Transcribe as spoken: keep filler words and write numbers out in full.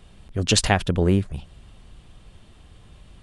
You'll just have to believe me.